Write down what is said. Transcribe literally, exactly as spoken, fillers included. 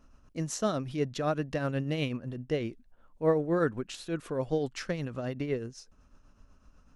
In some he had jotted down a name and a date, or a word which stood for a whole train of ideas.